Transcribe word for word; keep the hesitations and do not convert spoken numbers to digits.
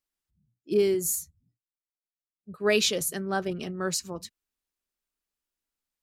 is gracious and loving and merciful to